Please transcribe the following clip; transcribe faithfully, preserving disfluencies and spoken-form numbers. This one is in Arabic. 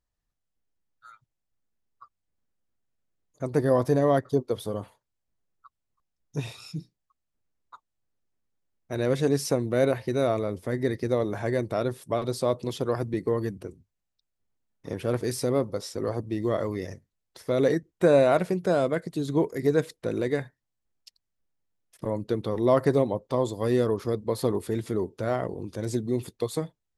انت جوعتني قوي على الكبده بصراحه. انا يا باشا لسه امبارح كده على الفجر كده ولا حاجه، انت عارف بعد الساعه اتناشر الواحد بيجوع جدا. يعني مش عارف ايه السبب بس الواحد بيجوع قوي يعني. فلقيت آه، عارف انت باكت سجق كده في التلاجة. فقمت مطلعه كده ومقطعه صغير وشويه بصل وفلفل وبتاع، وقمت نازل بيهم في الطاسه.